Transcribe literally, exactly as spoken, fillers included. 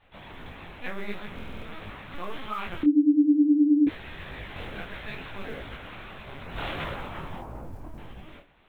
Everything, no sign of everything clear.